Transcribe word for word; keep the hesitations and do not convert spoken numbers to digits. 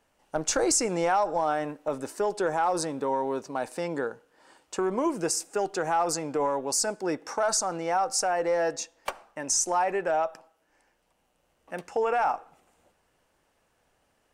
I'm tracing the outline of the filter housing door with my finger. To remove this filter housing door, we'll simply press on the outside edge and slide it up and pull it out.